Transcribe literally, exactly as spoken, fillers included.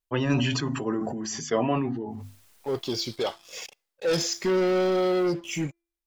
Rien du tout pour le coup, c'est c'est vraiment nouveau. Ok, super. Est-ce que tu